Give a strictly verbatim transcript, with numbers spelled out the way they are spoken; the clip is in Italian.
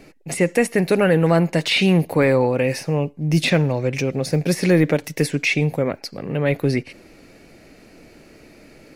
Si attesta intorno alle novantacinque ore, sono diciannove al giorno, sempre se le ripartite su cinque, ma insomma non è mai così.